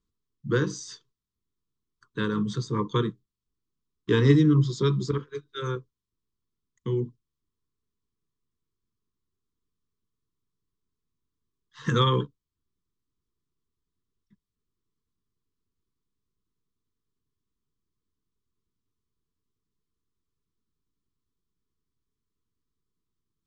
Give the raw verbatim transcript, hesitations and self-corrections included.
بس لا لا، مسلسل عبقري. يعني هي دي من المسلسلات بصراحة اللي انت. أوه. اه.